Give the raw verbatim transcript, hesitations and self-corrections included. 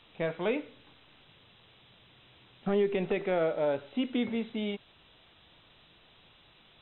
carefully. Now you can take a, a C P V C